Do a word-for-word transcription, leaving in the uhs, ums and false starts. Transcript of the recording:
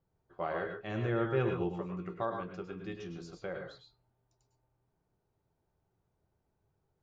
required, and they are available from the Department of Indigenous Affairs.